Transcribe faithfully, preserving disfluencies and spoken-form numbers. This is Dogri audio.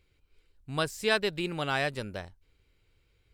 मस्सेआ दे दिन मनाया जंदा ऐ।